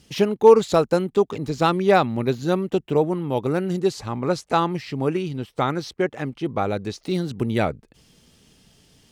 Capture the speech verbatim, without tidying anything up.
کِشن کوٚر سلطنتُک انتظامیہ منظم تہٕ ترٛووُن مۄغلن ہٕنٛدِس حملس تام شُمٲلی ہندوستانس پٮ۪ٹھ امچہِ بالادستی ہٕنٛز بُنیاد۔